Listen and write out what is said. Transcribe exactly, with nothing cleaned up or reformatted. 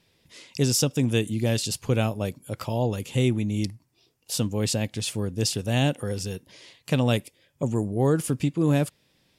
Is it something that you guys just put out like a call, like, hey, we need some voice actors for this or that? Or is it kind of like a reward for people who have